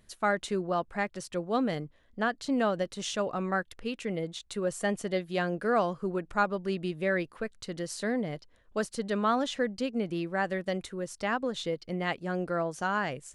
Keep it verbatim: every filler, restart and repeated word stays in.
It's far too well-practiced a woman not to know that to show a marked patronage to a sensitive young girl who would probably be very quick to discern it was to demolish her dignity rather than to establish it in that young girl's eyes.